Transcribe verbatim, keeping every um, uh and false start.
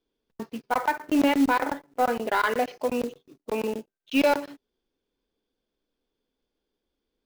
L'antipapat Climent va respondre a l'excomunió